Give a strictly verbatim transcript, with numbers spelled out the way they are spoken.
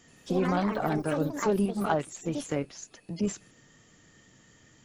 jemand anderen zu lieben als sich selbst. Dies